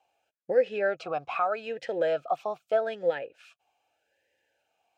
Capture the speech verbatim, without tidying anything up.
We're here to empower you to live a fulfilling life.